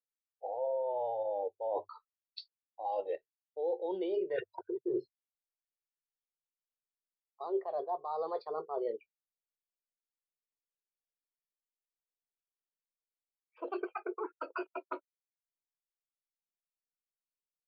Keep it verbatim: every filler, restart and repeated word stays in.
Aa bak abi. O, o neye gider? Ankara'da bağlama çalan pavyoncu.